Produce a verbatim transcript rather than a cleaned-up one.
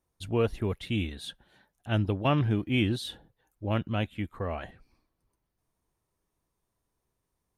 is worth your tears, and the one who is won't make you cry.